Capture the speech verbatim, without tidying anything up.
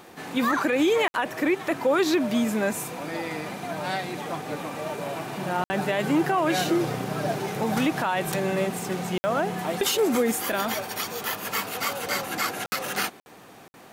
И в Украине открыть такой же бизнес. Да, дяденька очень увлекательный все делает. Очень быстро.